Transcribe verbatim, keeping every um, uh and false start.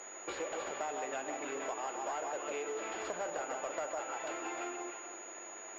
उसे अस्पताल ले जाने के लिए पहाड़ पार करके शहर जाना पड़ता था।